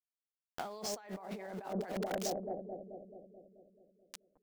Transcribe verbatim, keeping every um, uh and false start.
A little sidebar here about